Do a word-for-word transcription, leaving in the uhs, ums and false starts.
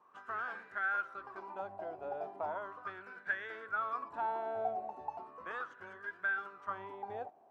From Christ the conductor, the fare's been paid on time. This glory-bound train, it's